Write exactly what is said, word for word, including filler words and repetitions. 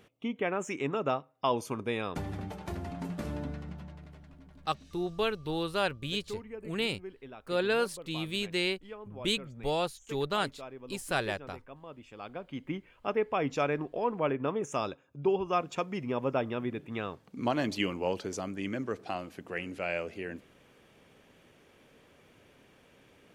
ਕੀ ਕਹਿਣਾ ਸੀ ਇਹਨਾਂ ਦਾ, ਆਓ ਸੁਣਦੇ ਹਾਂ। ਅਕਤੂਬਰ ਦੋ ਹਜ਼ਾਰ ਵੀਹ ਚ उ'नें ਕਲਰਸ ਟੀਵੀ ਦੇ ਬਿਗ ਬੌਸ ਚੌਦਾਂ ਚ ਹਿੱਸਾ ਲੈਤਾ। ਕੰਮਾਂ ਦੀ ਸ਼ਲਾਘਾ ਕੀਤੀ ਅਤੇ ਭਾਈਚਾਰੇ ਨੂੰ ਆਉਣ ਵਾਲੇ ਨਵੇਂ ਸਾਲ ਦੋ ਹਜ਼ਾਰ ਛੱਬੀ ਦੀਆਂ ਵਧਾਈਆਂ ਵੀ ਦਿੱਤੀਆਂ। My name's Ewan Walters. I'm the Member of Parliament for Greenvale here in